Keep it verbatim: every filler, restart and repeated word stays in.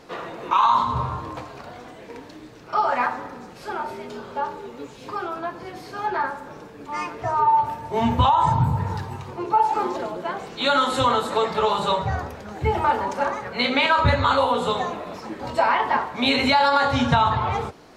Ah. Ora sono seduta con una persona un po'... Un po'? Un po' scontrosa. Io non sono scontroso. Permalosa? Nemmeno permaloso. Bugiarda? Mi ridia la matita.